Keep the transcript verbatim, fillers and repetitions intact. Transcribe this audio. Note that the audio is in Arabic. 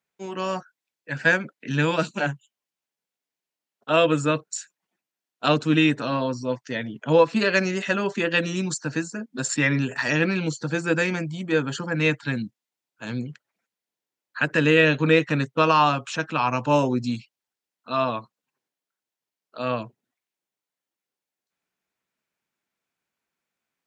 نورة يا فاهم اللي هو آه بالضبط. أو too late آه بالضبط، يعني هو في أغاني ليه حلوة وفي أغاني ليه مستفزة، بس يعني الأغاني المستفزة دايمًا دي ب باشوفها إن هي trend فاهمني؟ حتى اللي هي أغنية كانت طالعة بشكل عرباوي دي. آه. آه.